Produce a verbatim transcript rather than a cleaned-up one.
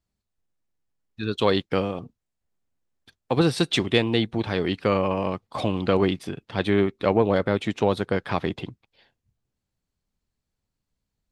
就是做一个，哦，不是，是酒店内部它有一个空的位置，他就要问我要不要去做这个咖啡厅。